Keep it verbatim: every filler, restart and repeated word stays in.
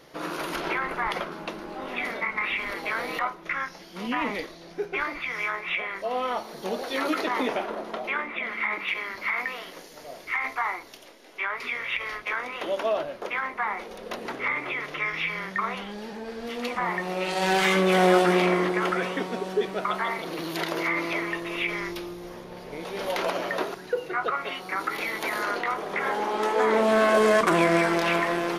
아, 너 찜물tem이야. 먹어.